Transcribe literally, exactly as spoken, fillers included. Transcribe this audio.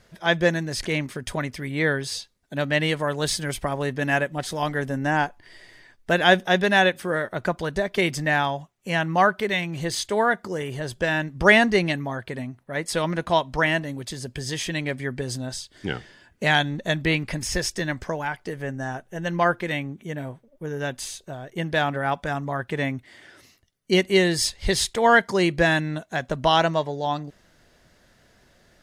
I've been in this game for twenty-three years. I know many of our listeners probably have been at it much longer than that, but I've I've been at it for a couple of decades now. And marketing historically has been branding and marketing, right? So I'm going to call it branding, which is a positioning of your business, yeah, and and being consistent and proactive in that. And then marketing, you know, whether that's uh, inbound or outbound marketing, it is historically been at the bottom of a long